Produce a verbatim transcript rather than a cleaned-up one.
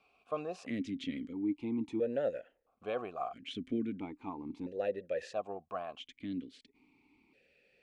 From this antechamber we came into another, very large, supported by columns and lighted by several branched candlesticks.